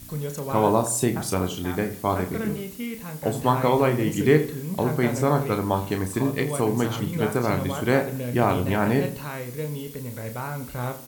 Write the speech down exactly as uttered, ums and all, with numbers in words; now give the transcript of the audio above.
Kavala Seks aracılığıyla ifade veriyor. Osman Kavala ile ilgili Avrupa İnsan Hakları Mahkemesi'nin ek savunma için hükümete verdiği süre yarın yani